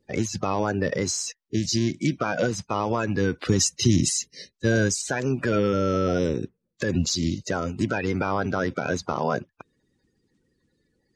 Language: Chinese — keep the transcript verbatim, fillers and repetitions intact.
一十八万的 S 以及一百二十八万的 Prestige 的三个等级，这样一百零八万到一百二十八万。